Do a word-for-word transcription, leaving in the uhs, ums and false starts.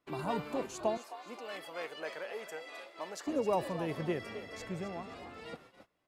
Maar houdt toch stand. Niet alleen vanwege het lekkere eten, maar misschien ook wel vanwege dit. Excuseer me.